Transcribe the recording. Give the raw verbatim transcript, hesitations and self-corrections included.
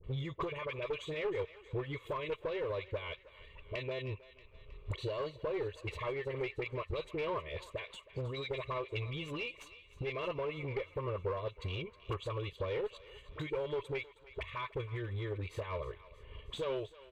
you could have another scenario where you find a player like that, and then selling players is how you're going to make big money. Let's be honest, that's really going to how, in these leagues, the amount of money you can get from an abroad team for some of these players could almost make half of your yearly salary. So